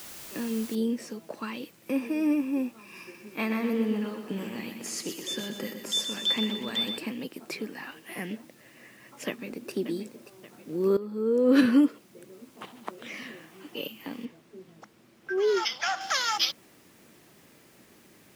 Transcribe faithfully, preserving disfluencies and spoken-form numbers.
um, being so quiet. And I'm in the middle of the night speak, so that's what, kind of why I can't make it too loud. And sorry for the T V. Woohoo! Okay, um.